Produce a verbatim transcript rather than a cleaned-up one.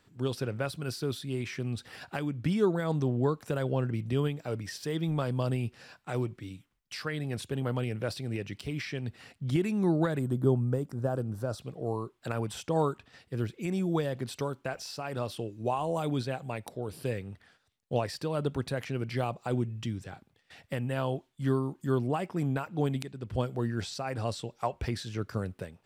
real estate investment associations. I would be around the work that I wanted to be doing. I would be saving my money. I would be training and spending my money investing in the education, getting ready to go make that investment. Or, and I would start, if there's any way I could start that side hustle while I was at my core thing, while I still had the protection of a job, I would do that. And now you're you're likely not going to get to the point where your side hustle outpaces your current thing.